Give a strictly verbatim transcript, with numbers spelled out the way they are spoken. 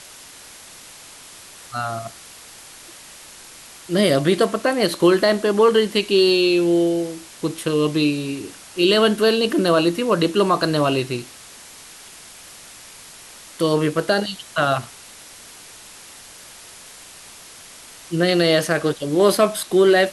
हाँ। नहीं, अभी तो पता नहीं, स्कूल टाइम पे बोल रही थी कि वो कुछ अभी इलेवन ट्वेल्व नहीं करने वाली थी, वो डिप्लोमा करने वाली थी। तो अभी पता नहीं था। नहीं नहीं, ऐसा कुछ वो सब स्कूल लाइफ